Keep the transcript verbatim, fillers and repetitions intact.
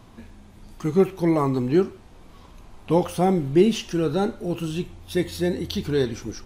kükürt kullandım diyor. doksan beş kilodan otuz seksen iki kiloya düşmüş.